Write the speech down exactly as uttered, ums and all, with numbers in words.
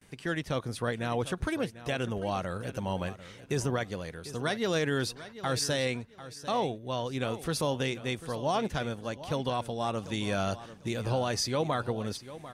Security tokens right now, which are pretty much dead in the water at the moment, is the regulators. The regulators are saying, oh, well, you know, first of all, they, they for a long time have like killed off a lot of the uh, the, the whole I C O market when it was